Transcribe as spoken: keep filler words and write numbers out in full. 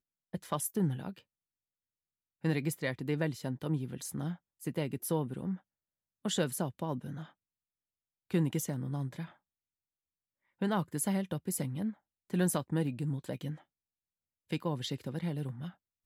et fast underlag. Hun registrerte de velkjente omgivelsene, sitt eget soverom, og skjøv seg opp på albuene. Kunne ikke se noen andre. Hun akte seg helt opp i sengen, til hun satt med ryggen mot veggen. Fikk oversikt over hele rommet,